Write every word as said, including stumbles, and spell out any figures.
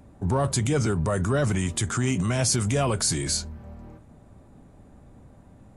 brought together by gravity to create massive galaxies.